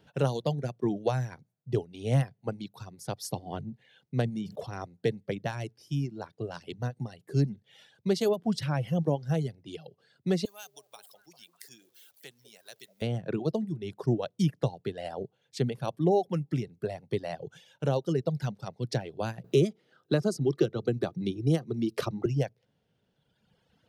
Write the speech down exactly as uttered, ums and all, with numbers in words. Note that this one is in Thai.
เราต้องรับรู้ว่าเดี๋ยวนี้มันมีความซับซ้อนมันมีความเป็นไปได้ที่หลากหลายมากมายขึ้นไม่ใช่ว่าผู้ชายห้ามร้องไห้อย่างเดียวไม่ใช่ว่าบทบาทของผู้หญิงคือเป็นเมียและเป็นแม่หรือว่าต้องอยู่ในครัวอีกต่อไปแล้วใช่ไหมครับโลกมันเปลี่ยนแปลงไปแล้วเราก็เลยต้องทำความเข้าใจว่าเอ๊ะแล้วถ้าสมมติเกิดเราเป็นแบบนี้เนี่ยมันมีคำเรียก